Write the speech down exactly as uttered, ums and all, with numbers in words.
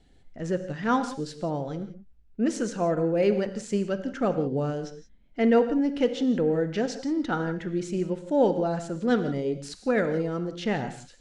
As if the house was falling, Missus Hardaway went to see what the trouble was, and opened the kitchen door just in time to receive a full glass of lemonade squarely on the chest.